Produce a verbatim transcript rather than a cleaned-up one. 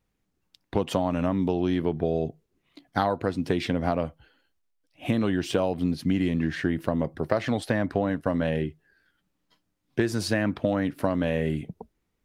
puts on an unbelievable hour presentation of how to handle yourselves in this media industry from a professional standpoint, from a business standpoint, from a